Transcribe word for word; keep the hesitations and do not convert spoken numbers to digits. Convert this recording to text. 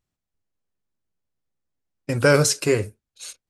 Entonces, ¿qué?